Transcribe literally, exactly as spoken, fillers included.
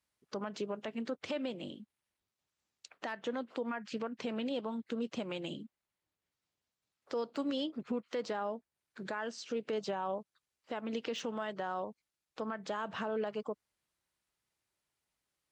তোমার জীবনটা কিন্তু থেমে নেই, তার জন্য তোমার জীবন থেমে নেই এবং তুমি থেমে নেই। তো তুমি ঘুরতে যাও, গার্লস ট্রিপে যাও, ফ্যামিলিকে সময় দাও, তোমার যা ভালো লাগে